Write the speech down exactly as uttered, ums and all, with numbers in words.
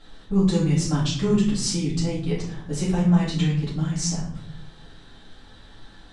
It will do me as much good to see you take it as if I might drink it myself.